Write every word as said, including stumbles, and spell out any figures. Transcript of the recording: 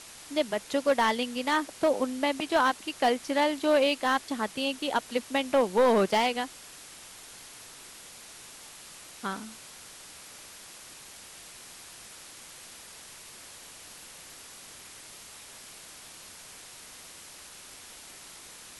अपने बच्चों को डालेंगी ना तो उनमें भी जो आपकी कल्चरल जो एक आप चाहती हैं कि अपलिफ्टमेंट हो वो हो जाएगा। हाँ